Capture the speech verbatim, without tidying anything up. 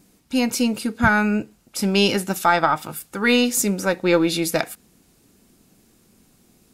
Pantene coupon to me is the five off of three. Seems like we always use that.